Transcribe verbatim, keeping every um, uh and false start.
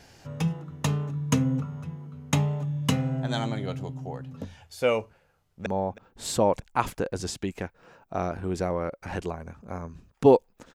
And then I'm going to go to a chord. So more sought after as a speaker, uh, who is our headliner. Um, but